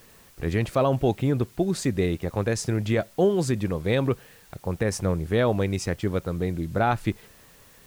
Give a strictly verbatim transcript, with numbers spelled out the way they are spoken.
Para a gente falar um pouquinho do Pulse Day, que acontece no dia onze de novembro, acontece na Univel, uma iniciativa também do IBRAF.